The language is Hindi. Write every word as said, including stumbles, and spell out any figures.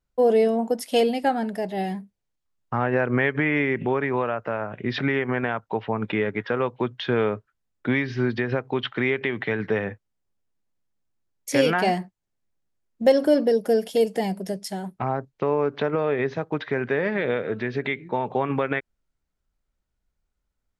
हो रही हूँ, कुछ खेलने का मन कर रहा है। हाँ यार, मैं भी बोर ही हो रहा था। इसलिए मैंने आपको फोन किया कि चलो कुछ क्विज जैसा कुछ क्रिएटिव खेलते हैं। खेलना ठीक है। है। बिल्कुल बिल्कुल, खेलते हैं कुछ अच्छा। हाँ तो चलो ऐसा कुछ खेलते हैं, अ, जैसे कि कौ, कौन बने